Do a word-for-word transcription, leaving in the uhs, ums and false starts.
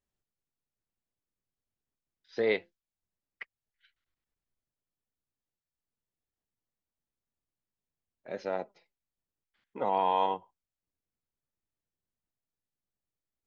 Sì, esatto. No,